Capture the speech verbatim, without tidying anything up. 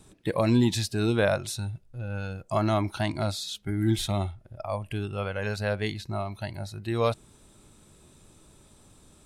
det åndelige tilstedeværelse, øh, ånder omkring os, spøgelser, afdøde og hvad der ellers er væsener omkring os. Og det er jo også